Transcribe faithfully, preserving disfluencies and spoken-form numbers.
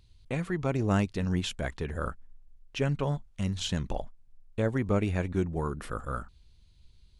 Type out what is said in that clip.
Everybody liked and respected her. Gentle and simple. Everybody had a good word for her.